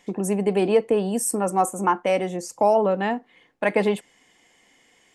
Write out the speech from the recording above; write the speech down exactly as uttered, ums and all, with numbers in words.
Inclusive, deveria ter isso nas nossas matérias de escola, né? Para que a gente